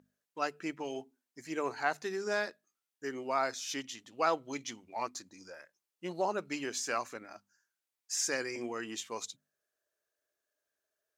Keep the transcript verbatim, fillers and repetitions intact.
black people, if you don't have to do that, then why should you? Why would you want to do that? You want to be yourself in a setting where you're supposed to